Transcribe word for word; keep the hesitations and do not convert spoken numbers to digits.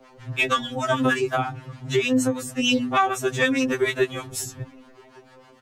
Ito ang unang balita. James Agustin para sa Gem Integrated News.